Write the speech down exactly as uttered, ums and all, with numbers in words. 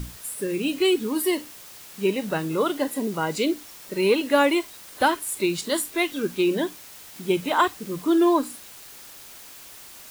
سٲری گٔیہِ روٗزِتھ ییٚلہِ بنگلور گژھن واجیٚنۍ ریل گاڑِ تتھ سٹیشنس پٮ۪ٹھ رُکییہِ نہٕ ییٚتہِ اتھ رُکُن اوس۔